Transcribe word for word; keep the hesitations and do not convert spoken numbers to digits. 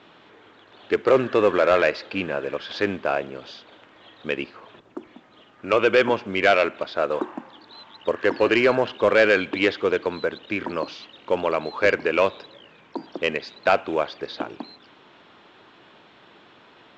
que pronto doblará la esquina de los sesenta años, me dijo: no debemos mirar al pasado, porque podríamos correr el riesgo de convertirnos, como la mujer de Lot, en estatuas de sal.